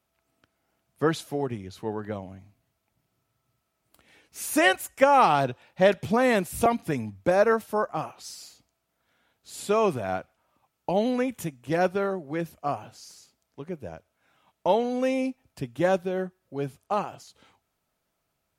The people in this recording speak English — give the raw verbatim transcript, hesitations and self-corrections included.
Verse forty is where we're going. Since God had planned something better for us, so that only together with us, look at that, only together with us,